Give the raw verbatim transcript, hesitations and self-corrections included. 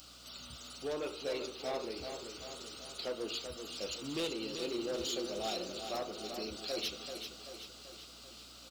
One of those probably covers as many as any one single item, is probably being patient.